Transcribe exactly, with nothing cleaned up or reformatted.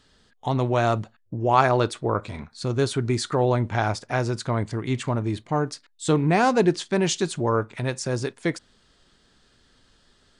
on the web while it's working. So this would be scrolling past as it's going through each one of these parts. So now that it's finished its work and it says it fixed